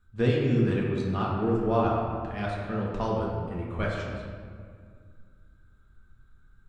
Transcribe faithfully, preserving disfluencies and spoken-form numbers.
They knew that it was not worthwhile to ask Colonel Talbot any questions.